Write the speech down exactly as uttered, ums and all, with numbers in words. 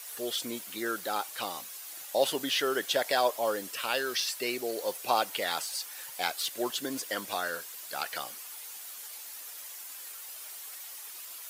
full sneak gear dot com. Also be sure to check out our entire stable of podcasts at sportsmans empire dot com.